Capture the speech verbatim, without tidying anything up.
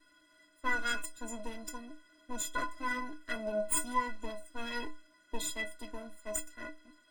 Frau Ratspräsidentin, muss Stockholm an dem Ziel der Vollbeschäftigung festhalten.